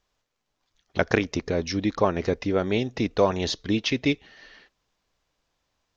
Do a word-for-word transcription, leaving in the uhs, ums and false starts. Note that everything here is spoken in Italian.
La critica giudicò negativamente i toni espliciti